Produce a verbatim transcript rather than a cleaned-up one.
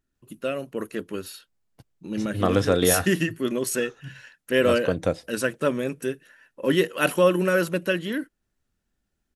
Lo quitaron porque, pues, me No imagino le que salía sí, pues no sé. Pero las eh, cuentas. exactamente. Oye, ¿has jugado alguna vez Metal Gear?